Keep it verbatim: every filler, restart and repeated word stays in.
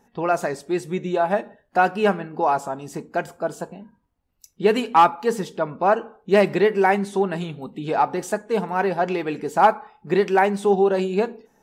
थोड़ा सा स्पेस भी दिया है ताकि हम इनको आसानी से कट कर सकें। यदि आपके सिस्टम पर यह ग्रिड लाइन शो नहीं होती है, आप देख सकते हैं हमारे हर लेवल के साथ ग्रिड लाइन शो हो रही है,